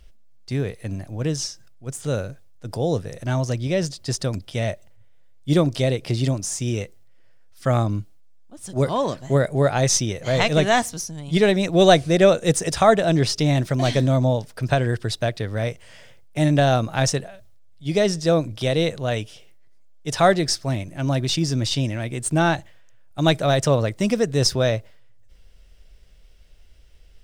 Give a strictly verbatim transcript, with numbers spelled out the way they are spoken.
do it? And what is, what's the, the goal of it? And I was like, you guys just don't get, you don't get it because you don't see it from what's the where, goal of it? Where, where I see it, right? The heck like, is that supposed to mean? You know what I mean? Well, like they don't, it's, it's hard to understand from like a normal competitor's perspective. Right. And, um, I said, you guys don't get it. Like it's hard to explain. I'm like, but she's a machine. And like, it's not, I'm like, I told her, like, think of it this way.